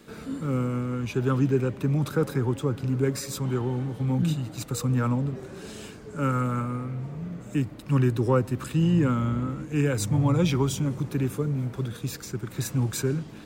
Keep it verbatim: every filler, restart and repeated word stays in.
Euh, j'avais envie d'adapter Mon Traître et Retour à Quilibex, qui sont des romans qui, qui se passent en Irlande. Euh, et dont les droits étaient pris. Euh, et à ce moment-là, j'ai reçu un coup de téléphone d'une productrice qui s'appelle Christine Rouxel,